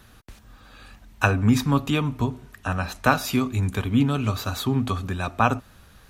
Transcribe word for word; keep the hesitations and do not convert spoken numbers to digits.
Al mismo tiempo, Anastasio intervino en los asuntos de la parte